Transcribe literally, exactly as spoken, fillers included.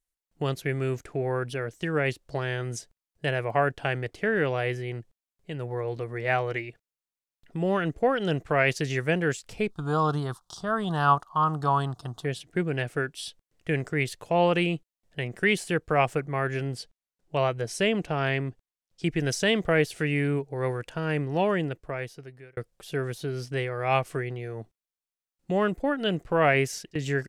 once we move towards our theorized plans that have a hard time materializing in the world of reality. More important than price is your vendor's capability of carrying out ongoing continuous improvement efforts to increase quality and increase their profit margins, while at the same time keeping the same price for you, or over time lowering the price of the good or services they are offering you. More important than price is your